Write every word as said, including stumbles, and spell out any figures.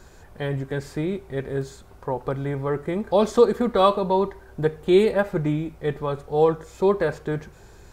and you can see it is properly working. Also, if you talk about the K F D, it was also tested